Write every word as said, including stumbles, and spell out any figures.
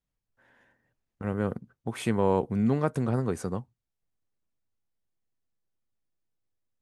그러면 혹시 뭐 운동 같은 거 하는 거 있어 너?